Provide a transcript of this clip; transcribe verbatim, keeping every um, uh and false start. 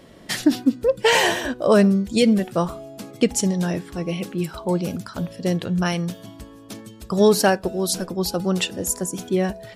Und jeden Mittwoch gibt es hier eine neue Folge Happy, Holy and Confident. Und mein großer, großer, großer Wunsch ist, dass ich dir